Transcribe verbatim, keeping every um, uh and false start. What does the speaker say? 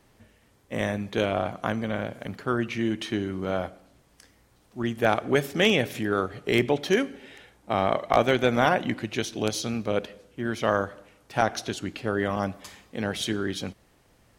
And uh, I'm going to encourage you to uh, read that with me if you're able to. Uh, other than that, you could just listen, but here's our text as we carry on in our series. And